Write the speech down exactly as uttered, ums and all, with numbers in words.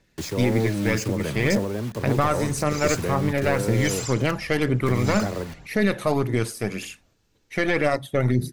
diyebiliriz belki bir şeye. Hani bazı insanları tahmin edersiniz. Yusuf hocam şöyle bir durumda şöyle tavır gösterir. Şöyle reaksiyon gösterir.